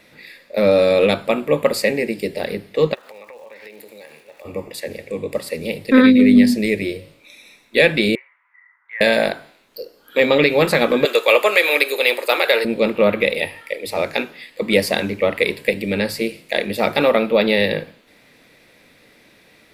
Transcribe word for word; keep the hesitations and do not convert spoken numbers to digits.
eh, delapan puluh persen diri kita itu terpengaruh oleh lingkungan. delapan puluh persen ya, dua puluh persennya itu dari dirinya Hmm. sendiri. Jadi, ya memang lingkungan sangat membentuk. Walaupun memang lingkungan yang pertama adalah lingkungan keluarga ya. Kayak misalkan kebiasaan di keluarga itu kayak gimana sih? Kayak misalkan orang tuanya